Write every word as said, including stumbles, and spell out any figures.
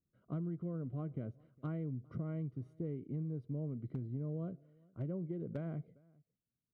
I'm recording a podcast. I am trying to stay in this moment because you know what? I don't get it back.